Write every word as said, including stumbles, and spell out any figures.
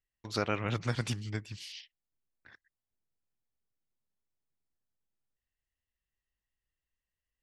Çok zarar verdiler diyeyim ne diyeyim.